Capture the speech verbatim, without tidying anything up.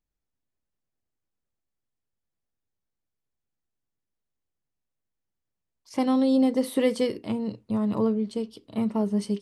Sen onu yine de sürece en yani olabilecek en fazla şekilde